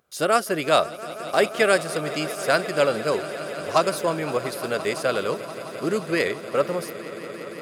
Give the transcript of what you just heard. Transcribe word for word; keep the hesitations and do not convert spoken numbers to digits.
సరాసరిగా ఐక్యరాజ్యసమితి శాంతిదళంలో భాగస్వామ్యం వహిస్తున్న దేశాలలో ఉరుగ్వే ప్రథమ